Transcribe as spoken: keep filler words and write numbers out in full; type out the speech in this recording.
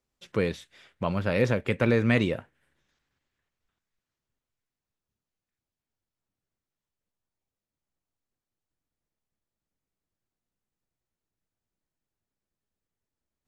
Pues vamos a esa. ¿Qué tal es Mérida?